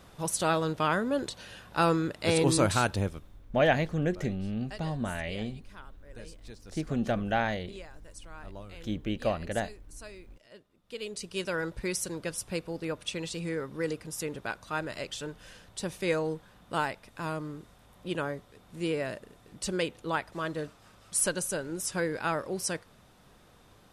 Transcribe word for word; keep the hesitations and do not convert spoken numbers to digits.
hostile environment. Um, and it's also hard to have a หมออยากให้คุณนึกถึงเป้าหมายที่คุณจำได้กี่ปีก่อนก็ได้ Getting together in person gives people the opportunity who are really concerned about climate action to feel like, um, you know, they're to meet like-minded citizens who are also